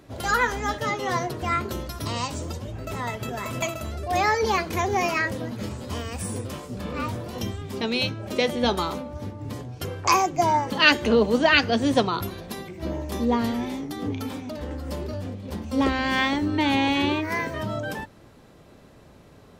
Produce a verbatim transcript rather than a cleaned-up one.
有很多科学家 S， 对不对？我有两科学家说 S。来，小咪，这是什么？阿哥。阿哥不是阿哥是什么？蓝莓。蓝莓。